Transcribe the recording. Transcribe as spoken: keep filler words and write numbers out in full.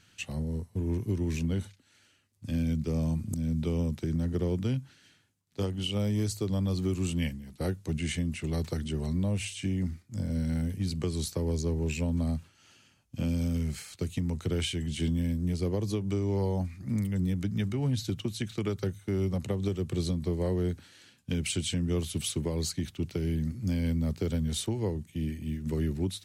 szał różnych do, do tej nagrody. Także jest to dla nas wyróżnienie, tak? Po dziesięciu latach działalności Izba została założona w takim okresie, gdzie nie, nie za bardzo było, nie, nie było instytucji, które tak naprawdę reprezentowały przedsiębiorców suwalskich tutaj na terenie Suwałk i, i województwa.